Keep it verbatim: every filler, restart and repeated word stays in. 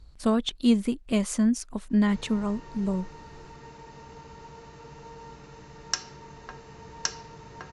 Such is the essence of natural law.